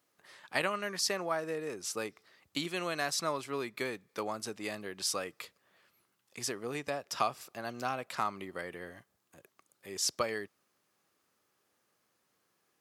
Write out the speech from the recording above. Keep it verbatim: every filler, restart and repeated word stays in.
I don't understand why that is. Like, even when S N L was really good, the ones at the end are just like, is it really that tough? And I'm not a comedy writer. I aspire